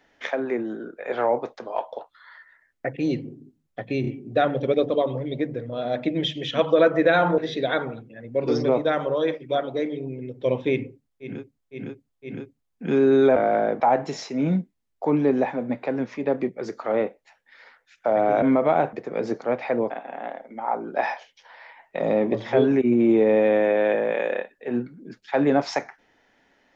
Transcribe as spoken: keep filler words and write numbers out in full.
يخلي ال- الروابط تبقى اقوى. اكيد اكيد الدعم المتبادل طبعا مهم جدا، واكيد مش مش هفضل ادي دعم وليش يدعمني، يعني برضه لازم يبقى في بالظبط. دعم رايح ودعم جاي من من الطرفين. ال- بعد السنين كل اللي احنا بنتكلم فيه ده بيبقى ذكريات. اكيد فأما بقى بتبقى ذكريات حلوة آه، مع الأهل. آه، مظبوط. بتخلي آه، ال- بتخلي نفسك